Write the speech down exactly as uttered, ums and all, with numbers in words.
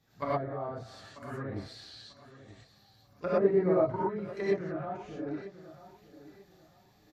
by God's grace. Let me give you a brief introduction